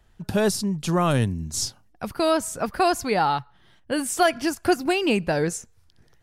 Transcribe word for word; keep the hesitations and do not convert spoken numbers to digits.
Person drones. Of course, of course we are. It's like just because we need those.